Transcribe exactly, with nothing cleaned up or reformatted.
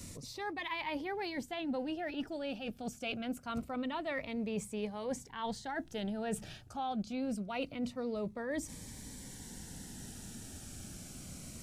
Sure, but I, I hear what you're saying, but we hear equally hateful statements come from another N B C host, Al Sharpton, who has called Jews white interlopers.